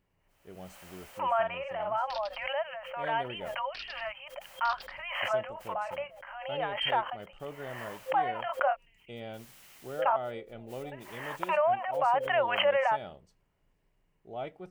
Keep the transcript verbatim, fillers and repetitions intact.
it wants to do a full sentence sound. And there we go. A simple clip sound. I'm going to take my program right here, and where I am loading the images, I'm also going to load my sounds. Like with